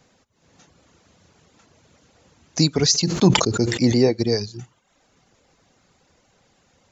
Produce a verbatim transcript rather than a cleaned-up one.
Ты проститутка, как Илья грязью.